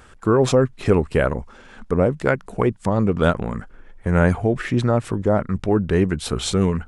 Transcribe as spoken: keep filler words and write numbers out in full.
Girls are kittle cattle, but I've got quite fond of that one, and I hope she's not forgotten poor David so soon.